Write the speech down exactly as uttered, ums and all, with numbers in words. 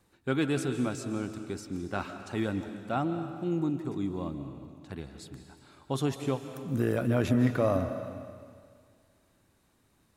여기에 대해서 주신 말씀을 듣겠습니다. 자유한국당 홍문표 의원 자리하셨습니다. 어서 오십시오. 네, 안녕하십니까.